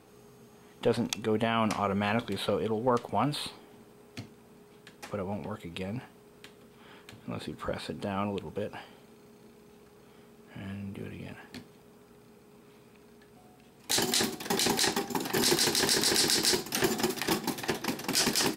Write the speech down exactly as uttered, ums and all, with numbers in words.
doesn't go down automatically, so it'll work once, but it won't work again unless you press it down a little bit and do it again.